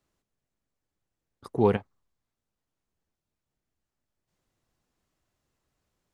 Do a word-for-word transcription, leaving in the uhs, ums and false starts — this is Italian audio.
Il cuore.